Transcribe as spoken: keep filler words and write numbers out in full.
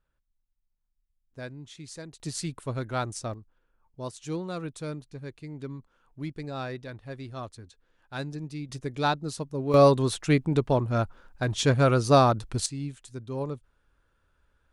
Then she sent to seek for her grandson, whilst Julnar returned to her kingdom weeping-eyed and heavy-hearted, and indeed the gladness of the world was straitened upon her, and Scheherazade perceived the dawn of